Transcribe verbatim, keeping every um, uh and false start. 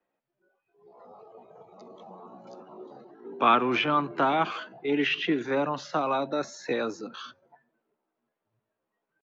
Para o jantar, eles tiveram salada Cesar.